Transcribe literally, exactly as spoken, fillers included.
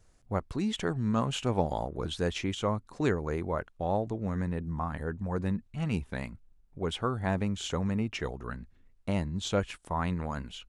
What pleased her most of all was that she saw clearly what all the women admired more than anything was her having so many children, and such fine ones.